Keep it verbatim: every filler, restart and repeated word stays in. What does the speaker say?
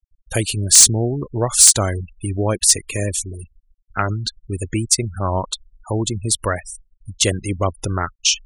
Taking a small, rough stone, he wiped it carefully, and, with a beating heart, holding his breath, he gently rubbed the match